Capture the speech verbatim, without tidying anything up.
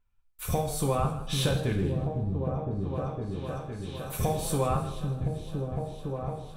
François Châtelet. François